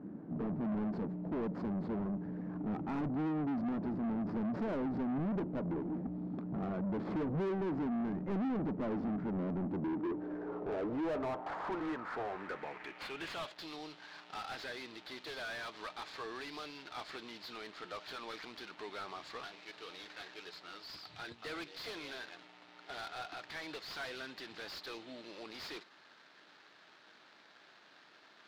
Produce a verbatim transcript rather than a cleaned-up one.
governments, of courts and so on, uh, arguing these matters amongst themselves, and we the public, uh, the shareholders in any enterprise in Trinidad and Tobago, uh, you are not fully informed about it. So this afternoon, uh, as I indicated, I have Afra Raymond. Afra needs no introduction. Welcome to the program, Afra. Thank you, Tony. Thank you, listeners. And Derek Chin, uh, a, a kind of silent investor who only saved